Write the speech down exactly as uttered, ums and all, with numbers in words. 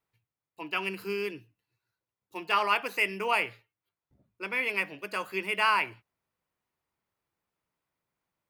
ผมจะเอาเงินคืน ผมจะเอา ร้อยเปอร์เซ็นต์ ด้วย แล้วไม่ว่ายังไงผมก็จะเอาคืนให้ได้